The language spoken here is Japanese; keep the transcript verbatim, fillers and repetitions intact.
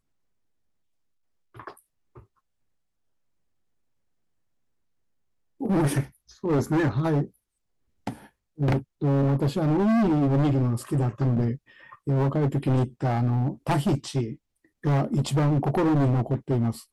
そうですね、はい。えっと、私、あの、海を見るのが好きだったので、え若い時に行った、あの、タヒチが一番心に残っています。